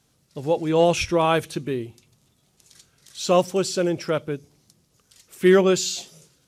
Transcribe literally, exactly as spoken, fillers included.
of what we all strive to be: selfless and intrepid, fearless